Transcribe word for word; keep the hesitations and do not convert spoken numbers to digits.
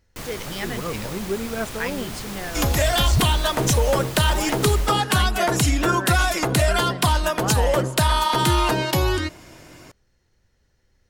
Did Anna do? When you asked I need to know.